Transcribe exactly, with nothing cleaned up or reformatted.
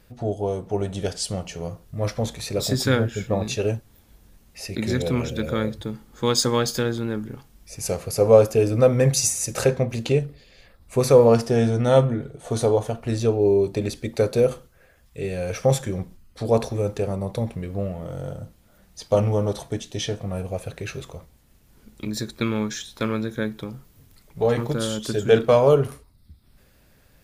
pour, euh, pour le divertissement, tu vois. Moi, je pense que c'est la C'est ça, conclusion je qu'on peut en suis... tirer. C'est que Exactement, je suis d'accord euh, avec toi. Faudrait savoir rester raisonnable. c'est ça, faut savoir rester raisonnable, même si c'est très compliqué. Faut savoir rester raisonnable, faut savoir faire plaisir aux téléspectateurs. Et euh, je pense qu'on pourra trouver un terrain d'entente, mais bon, euh, c'est pas nous, à notre petite échelle, qu'on arrivera à faire quelque chose, quoi. Exactement, ouais, je suis totalement d'accord avec toi. Bon, Franchement, écoute, t'as, t'as ces tout belles dit. paroles,